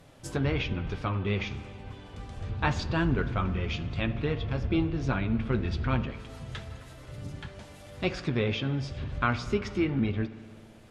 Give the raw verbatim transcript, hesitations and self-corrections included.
Installation of the foundation. A standard foundation template has been designed for this project. Excavations are sixteen meters